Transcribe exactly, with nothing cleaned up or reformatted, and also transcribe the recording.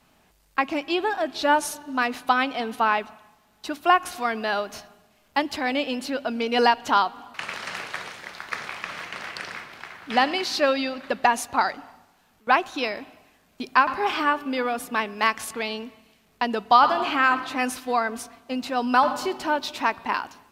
I can even adjust my Find M five to flex phone mode and turn it into a mini laptop. Let me show you the best part. Right here, the upper half mirrors my Mac screen, and the bottom half transforms into a multi-touch trackpad.